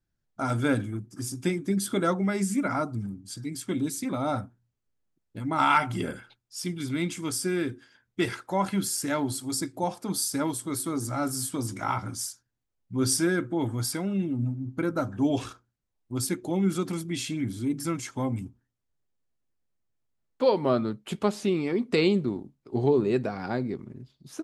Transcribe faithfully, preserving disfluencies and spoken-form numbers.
Ah, velho, você tem, tem que escolher algo mais irado, mano. Você tem que escolher, sei lá, é uma águia. Simplesmente você percorre os céus, você corta os céus com as suas asas e suas garras. Você, pô, você é um, um predador. Você come os outros bichinhos, eles não te comem. Pô, mano, tipo assim, eu entendo o rolê da águia, mas você